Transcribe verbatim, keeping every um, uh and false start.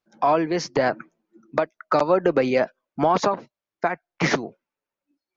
Always there, but covered by a mass of fat tissue.